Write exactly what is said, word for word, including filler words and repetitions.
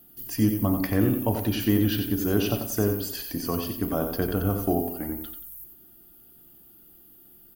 zielt Mankell auf die schwedische Gesellschaft selbst, die solche Gewalttäter hervorbringt.